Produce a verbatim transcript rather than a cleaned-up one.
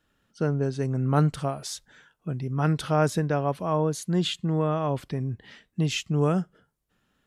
sondern wir singen Mantras. Und die Mantras sind darauf aus, nicht nur auf den, nicht nur